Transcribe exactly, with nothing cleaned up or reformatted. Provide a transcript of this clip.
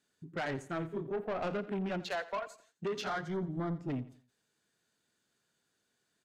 price. Now, if you go for other premium chatbots, they charge you monthly.